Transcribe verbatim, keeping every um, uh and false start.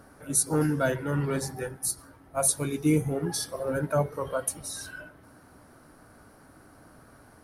Is owned by non-residents as holiday homes or rental properties.